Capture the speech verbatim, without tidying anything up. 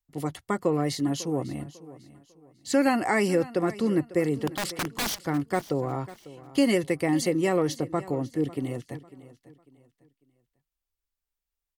saapuvat pakolaisina Suomeen. Sodan aiheuttama tunneperintö tuskin koskaan katoaa keneltäkään sen jaloista pakoon pyrkineeltä.